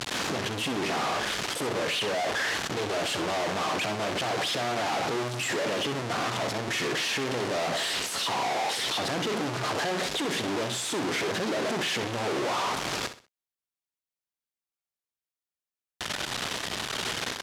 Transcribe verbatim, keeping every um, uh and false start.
电视剧上，或者是那个什么网上的照片啊，都觉得这个马好像只吃这个草，好像这个马它就是一个素食，它也不吃肉啊。